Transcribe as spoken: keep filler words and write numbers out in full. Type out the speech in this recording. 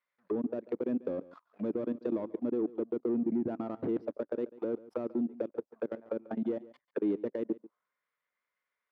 दोन तारखेपर्यंत उमेदवारांच्या लॉगिन मध्ये उपलब्ध करून दिली जाणार आहे. अशा प्रकारे क्लर्कचा अजून निकाल प्रसिद्ध करण्यात नाहीये, तर येत्या काही